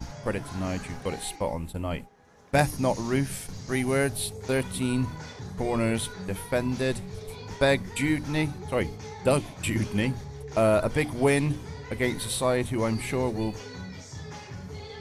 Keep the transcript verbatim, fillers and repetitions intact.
Credit to Nigel, you've got it spot on tonight. Beth, not roof. Three words. thirteen corners defended. Beg Dewdney. Sorry, Doug Dewdney. Uh, a big win against a side who I'm sure will